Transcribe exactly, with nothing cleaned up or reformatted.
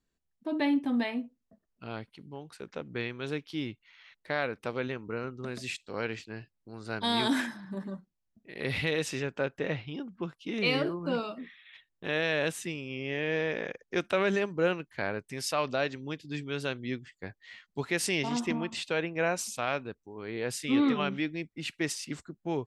Tô bem também. Ah, que bom que você tá bem. Mas aqui, cara, tava lembrando umas histórias, né? Uns amigos. Ah, É, você já tá até rindo, porque eu eu, hein? tô. É, assim, é, eu tava lembrando, cara, tenho saudade muito dos meus amigos, cara. Porque, assim, a gente tem muita Aham. história engraçada, pô. E, assim, eu tenho um Hum, amigo em específico, pô.